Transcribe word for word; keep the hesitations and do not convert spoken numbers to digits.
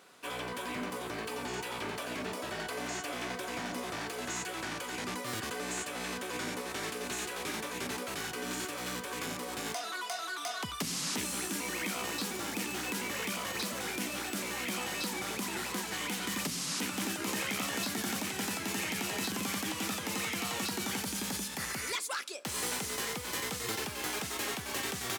Let's rock it.